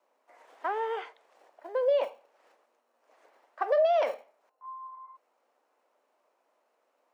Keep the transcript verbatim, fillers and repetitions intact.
아, 감독님! 감독님!